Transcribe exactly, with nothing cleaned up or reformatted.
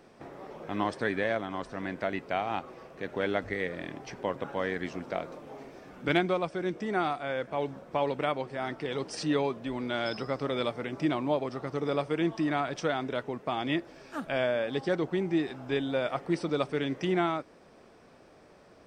La nostra idea, la nostra mentalità, che è quella che ci porta poi ai risultati. Venendo alla Fiorentina, eh, Paolo, Paolo Bravo, che è anche lo zio di un eh, giocatore della Fiorentina, un nuovo giocatore della Fiorentina, e cioè Andrea Colpani. Ah. Eh, le chiedo quindi dell'acquisto della Fiorentina